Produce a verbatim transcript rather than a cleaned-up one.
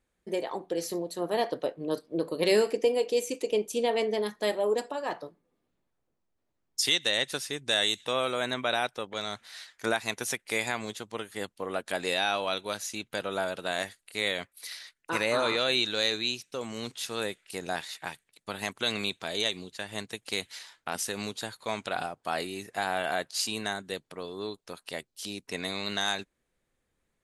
vender a un precio mucho más barato. Pa- No, no creo que tenga que decirte que en China venden hasta herraduras para gato. Sí, de hecho, sí, de ahí todo lo venden barato. Bueno, que la gente se queja mucho porque por la calidad o algo así, pero la verdad es que creo yo Ajá. y lo he visto mucho de que las, aquí, por ejemplo, en mi país hay mucha gente que hace muchas compras a país, a, a China de productos que aquí tienen una